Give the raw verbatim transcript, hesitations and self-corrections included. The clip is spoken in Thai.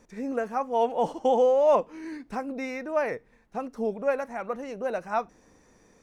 จริงเหรอครับผมโอ้โหทั้งดีด้วยทั้งถูกด้วยและแถมลดให้อีกด้วยเหรอครับ